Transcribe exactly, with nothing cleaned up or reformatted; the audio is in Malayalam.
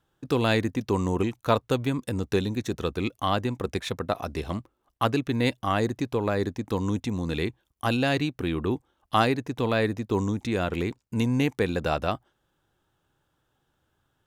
ആയിരത്തി തൊള്ളായിരത്തി തൊണ്ണൂറിൽ കർത്തവ്യം എന്ന തെലുങ്ക് ചിത്രത്തിൽ ആദ്യം പ്രത്യക്ഷപ്പെട്ട അദ്ദേഹം, അതിൽ പിന്നെ ആയിരത്തി തൊള്ളായിരത്തി തൊണ്ണൂറ്റിമൂന്നിലെ അല്ലാരി പ്രിയുഡു, ആയിരത്തി തൊള്ളായിരത്തി തൊണ്ണൂറ്റിയാറിലെ നിന്നെ പെല്ലദാത.